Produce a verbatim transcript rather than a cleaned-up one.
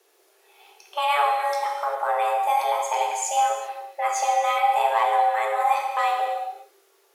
Era uno de los componentes de la Selección Nacional de Balonmano de España.